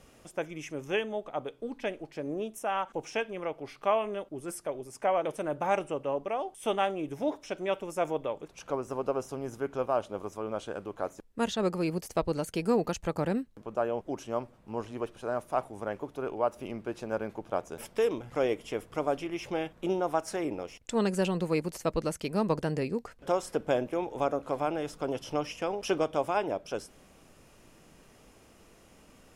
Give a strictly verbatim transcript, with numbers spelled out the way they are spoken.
Postawiliśmy wymóg, aby uczeń, uczennica w poprzednim roku szkolnym uzyskał, uzyskała ocenę bardzo dobrą, co najmniej dwóch przedmiotów zawodowych. Szkoły zawodowe są niezwykle ważne w rozwoju naszej edukacji. Marszałek województwa podlaskiego Łukasz Prokorym podają uczniom możliwość posiadania fachów w ręku, które ułatwi im bycie na rynku pracy. W tym projekcie wprowadziliśmy innowacyjność. Członek zarządu województwa podlaskiego Bogdan Dejuk. To stypendium uwarunkowane jest koniecznością przygotowania przez